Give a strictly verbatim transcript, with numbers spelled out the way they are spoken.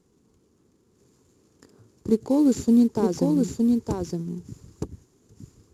приколы с унитазами приколы с унитазами